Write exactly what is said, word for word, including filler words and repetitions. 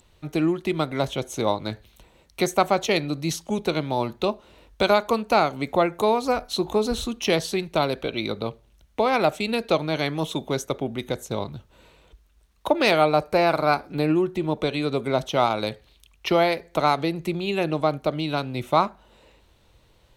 durante l'ultima glaciazione, che sta facendo discutere molto per raccontarvi qualcosa su cosa è successo in tale periodo. Poi alla fine torneremo su questa pubblicazione. Com'era la Terra nell'ultimo periodo glaciale, cioè tra ventimila e novantamila anni fa?